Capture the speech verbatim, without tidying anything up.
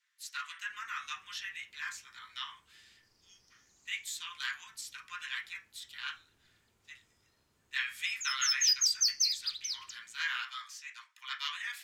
Tu t'en vas tellement dans le nord. Moi, j'ai des places là, dans le nord où, dès que tu sors de la route, si t'as pas de raquette, tu cales. De vivre dans la neige comme ça, mais tes zombies vont de la misère à avancer. Donc, pour la barrière